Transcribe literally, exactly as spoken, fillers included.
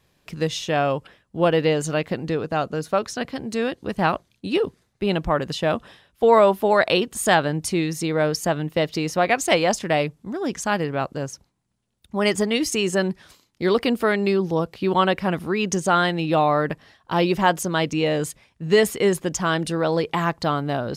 this show what it is, and I couldn't do it without those folks, and I couldn't do it without you being a part of the show. four oh four, eight seven two, oh seven five oh. So I got to say, yesterday, I'm really excited about this. When it's a new season, you're looking for a new look, you want to kind of redesign the yard, uh, you've had some ideas, this is the time to really act on those.